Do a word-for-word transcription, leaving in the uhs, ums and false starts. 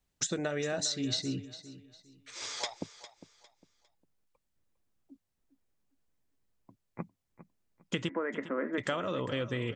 Justo en Navidad, sí, sí. ¿Qué tipo de queso es? ¿De cabra o de, o de,